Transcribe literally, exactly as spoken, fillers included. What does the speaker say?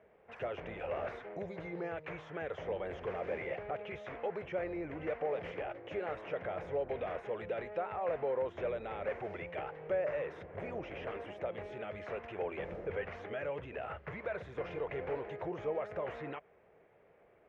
Každý hlas. Uvidíme, aký smer Slovensko naberie. A či si obyčajní ľudia polepšia. Či nás čaká sloboda a solidarita, alebo rozdelená republika. pé es. Využi šancu staviť si na výsledky volieb. Veď sme rodina. Vyber si zo širokej ponuky kurzov a stav si na...